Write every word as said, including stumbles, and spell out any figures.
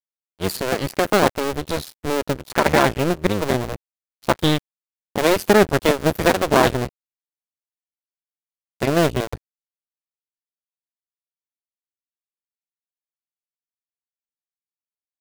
Isso, isso que eu ia falar, tem vídeos no YouTube dos caras reagindo gringo mesmo, né? Só que é meio estranho, porque eles não fizeram dublagem, né? Tem legenda.